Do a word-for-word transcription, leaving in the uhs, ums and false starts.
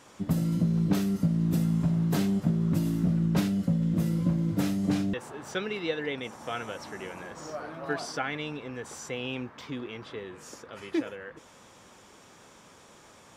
Somebody the other day made fun of us for doing this, for signing in the same two inches of each other.